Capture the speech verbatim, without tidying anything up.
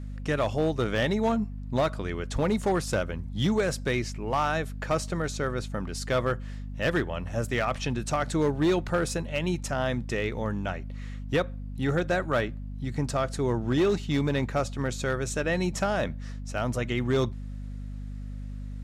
get a hold of anyone? Luckily, with twenty-four seven U S-based live customer service from Discover, everyone has the option to talk to a real person anytime, day or night. Yep, you heard that right. You can talk to a real human in customer service at any time. Sounds like a real